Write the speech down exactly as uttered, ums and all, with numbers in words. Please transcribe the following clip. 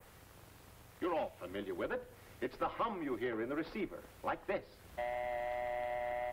You're all familiar with it. It's the hum you hear in the receiver, like this.